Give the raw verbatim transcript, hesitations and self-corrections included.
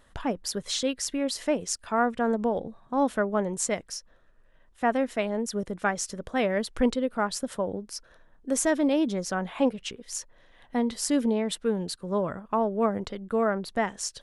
pipes with Shakespeare's face carved on the bowl, all for one and six. Feather fans with advice to the players printed across the folds, the seven ages on handkerchiefs, and souvenir spoons galore, all warranted Gorham's best,